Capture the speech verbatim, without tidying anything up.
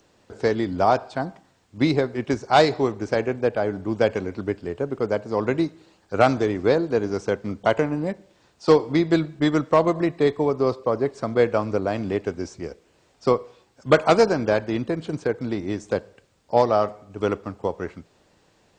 a fairly large chunk. We have, it is I who have decided that I will do that a little bit later, because that is already run very well. There is a certain pattern in it. So we will, we will probably take over those projects somewhere down the line later this year. So, but other than that, the intention certainly is that all our development cooperation